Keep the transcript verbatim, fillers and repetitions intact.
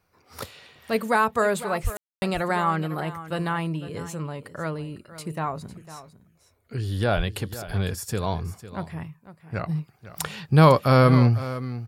Like rappers like were like throwing it around in like the nineties and like early two thousands. Yeah, and it keeps yeah, and it's still on. Okay. Okay. Yeah. yeah. No. Um. No, um